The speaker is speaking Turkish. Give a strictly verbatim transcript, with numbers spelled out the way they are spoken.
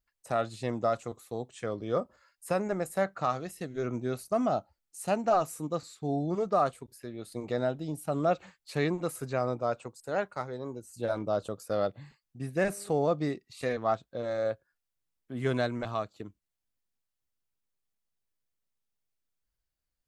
Tercihim daha çok soğuk çay oluyor. Sen de mesela kahve seviyorum diyorsun ama sen de aslında soğuğunu daha çok seviyorsun. Genelde insanlar çayın da sıcağını daha çok sever, kahvenin de sıcağını daha çok sever. Bizde soğuğa bir şey var, e, yönelme hakim.